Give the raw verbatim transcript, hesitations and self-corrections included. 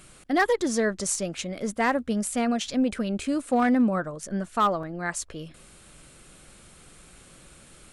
Another deserved distinction is that of being sandwiched in between two foreign immortals in the following recipe.